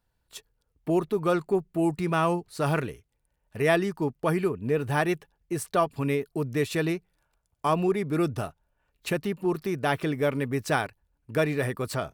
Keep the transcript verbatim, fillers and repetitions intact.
पोर्तुगलको Portimao सहरले र्यालीको पहिलो निर्धारित स्टप हुने उद्देश्यले अमुरीविरुद्ध क्षतिपूर्ति दाखिल गर्ने विचार गरिरहेको छ।